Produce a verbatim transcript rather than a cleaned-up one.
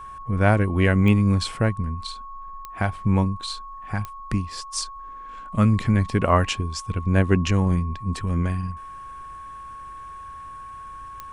Without it we are meaningless fragments, half monks, half beasts, unconnected arches that have never joined into a man.